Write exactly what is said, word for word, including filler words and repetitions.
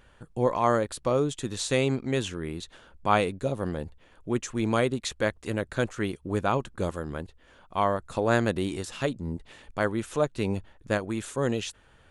or are exposed to the same miseries by a government which we might expect in a country without government, our calamity is heightened by reflecting that we furnish